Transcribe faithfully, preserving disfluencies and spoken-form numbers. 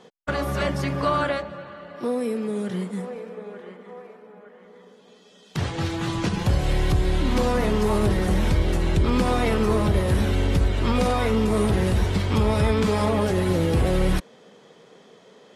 Sveće gore, moje more. Moje more, moje more, moje more, moje more.